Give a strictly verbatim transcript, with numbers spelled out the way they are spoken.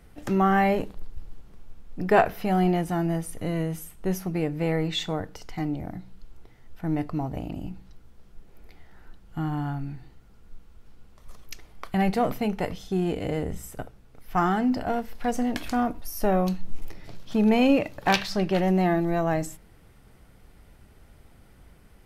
My gut feeling is on this is this will be a very short tenure for Mick Mulvaney. Um, and I don't think that he is fond of President Trump, so he may actually get in there and realize